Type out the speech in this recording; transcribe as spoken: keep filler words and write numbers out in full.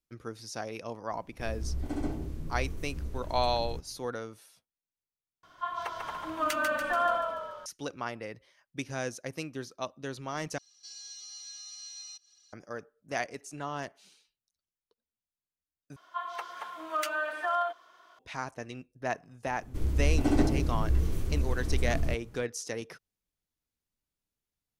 improve society overall, because I think we're all sort of split-minded, because I think there's uh, there's minds out or that it's not path that they, that that they need to take on in order to get a good steady